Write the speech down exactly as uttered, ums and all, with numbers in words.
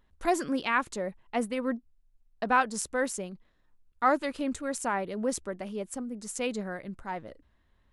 Presently after, as they were about dispersing, Arthur came to her side and whispered that he had something to say to her in private.